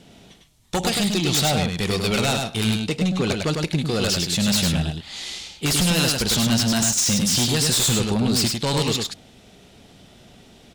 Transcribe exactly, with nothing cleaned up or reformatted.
Poca gente lo sabe, pero de verdad, el técnico, el actual técnico de la selección nacional, es una de las personas más sencillas, eso se lo podemos decir todos los